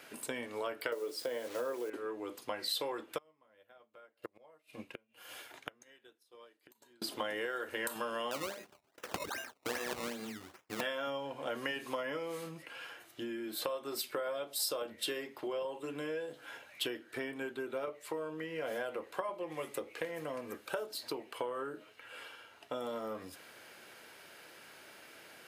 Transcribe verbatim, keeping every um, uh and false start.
thing, like I was saying earlier with my sore thumb I have back in Washington, I made it so I could use my air hammer on it. And now I made my own. You saw the straps, saw Jake welding it. Jake painted it up for me. I had a problem with the paint on the pedestal part. Um,